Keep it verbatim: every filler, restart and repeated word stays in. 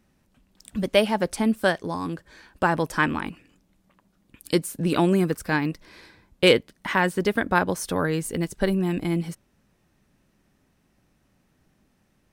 but they have a ten foot long Bible timeline. It's the only of its kind. It has the different Bible stories, and it's putting them in his